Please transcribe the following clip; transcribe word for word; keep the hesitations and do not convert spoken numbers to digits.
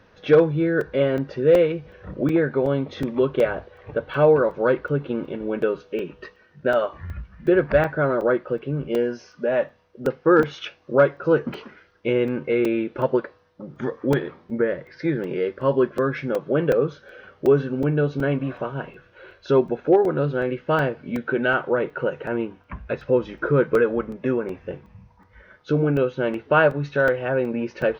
Joe here, and today we are going to look at the power of right-clicking in Windows eight. Now, a bit of background on right-clicking is that the first right-click in a public, excuse me, a public version of Windows was in Windows ninety-five. So before Windows ninety-five, you could not right-click. I mean, I suppose you could, but it wouldn't do anything. So in Windows ninety-five, we started having these types